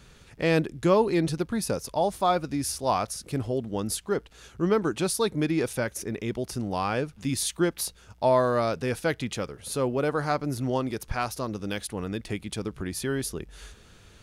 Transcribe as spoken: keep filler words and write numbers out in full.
and go into the presets. All five of these slots can hold one script. Remember, just like MIDI effects in Ableton Live, these scripts are, uh, they affect each other. So whatever happens in one gets passed on to the next one, and they take each other pretty seriously.